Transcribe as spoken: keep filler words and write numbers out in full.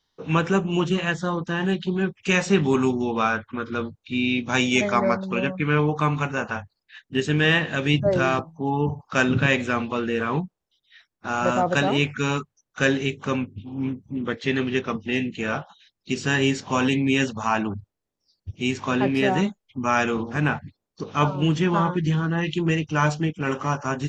मतलब मुझे ऐसा होता है ना कि मैं कैसे बोलूँ वो बात, मतलब कि भाई ये काम मत करो, जबकि मैं वो काम करता था। जैसे मैं अभी था सही। आपको कल का एग्जांपल दे रहा हूँ। आ, बताओ कल बताओ। एक कल एक कम, बच्चे ने मुझे कंप्लेन किया कि sir he is calling me as भालू, ही इज कॉलिंग मी अच्छा। एज ए भालू, है ना। तो अब हाँ मुझे वहां पे हाँ ध्यान आया कि मेरी क्लास में एक लड़का था